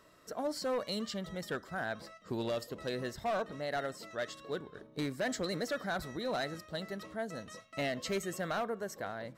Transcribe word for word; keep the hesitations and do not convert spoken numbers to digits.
There's also ancient Mister Krabs, who loves to play his harp made out of stretched Squidward. Eventually, Mister Krabs realizes Plankton's presence, and chases him out of the sky.